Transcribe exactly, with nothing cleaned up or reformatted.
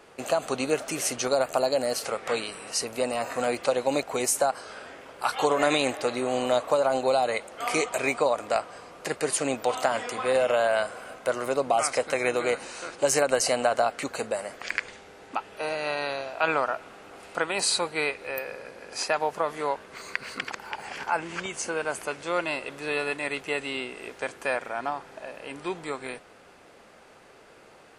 In campo divertirsi, giocare a pallacanestro e poi se viene anche una vittoria come questa, a coronamento di un quadrangolare che ricorda tre persone importanti per, per l'Orvieto Basket, credo che la serata sia andata più che bene. Ma, eh, allora, premesso che eh, siamo proprio all'inizio della stagione e bisogna tenere i piedi per terra, no? È indubbio che